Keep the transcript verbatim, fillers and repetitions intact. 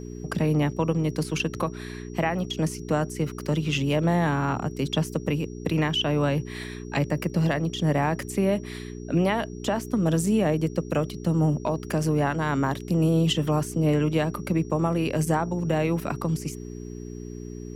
Ukrajine a podobne. To sú všetko hraničné situácie, v ktorých žijeme a, a tie často pri, prinášajú aj, aj takéto hraničné reakcie. Mňa často mrzí a ide to proti tomu odkazu Jana a Martiny, že vlastne ľudia ako keby pomaly zabúdajú, v akom si